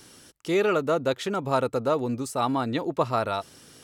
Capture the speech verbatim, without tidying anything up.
ಕೇರಳದ ದಕ್ಷಿಣ ಭಾರತದ ಒಂದು ಸಾಮಾನ್ಯ ಉಪಹಾರ.